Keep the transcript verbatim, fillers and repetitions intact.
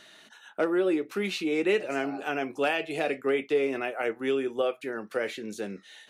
I really appreciate it, and I'm and I'm glad you had a great day, and I, I really loved your impressions, and